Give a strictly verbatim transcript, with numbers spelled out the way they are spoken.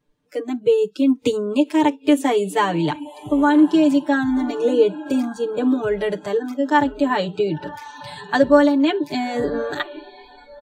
Baking tin correct size ആവില്ല. അപ്പോൾ one K ജിക്ക് ആണെന്നുണ്ടെങ്കിൽ എട്ട് ഇഞ്ചിൻ്റെ മോൾഡ് എടുത്താൽ നമുക്ക് കറക്റ്റ് ഹൈറ്റ് കിട്ടും. അതുപോലെ തന്നെ